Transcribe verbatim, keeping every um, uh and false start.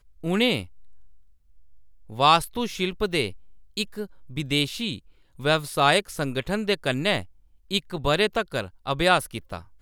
उ'नें वास्तुशिल्प दे इक बदेशी व्यावसायक संगठन दे कन्नै इक ब'रे तक्कर अभ्यास कीता।